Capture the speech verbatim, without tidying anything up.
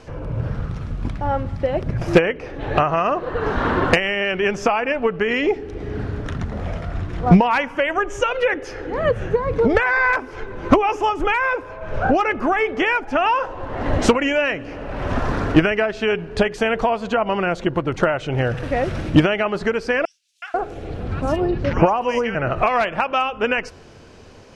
Um, thick. Thick, uh-huh. And inside it would be Love my favorite subject. Yes, exactly. Math! Who else loves math? What a great gift, huh? So what do you think? You think I should take Santa Claus's job? I'm going to ask you to put the trash in here. Okay. You think I'm as good as Santa? Uh, probably. Probably. All right, how about the next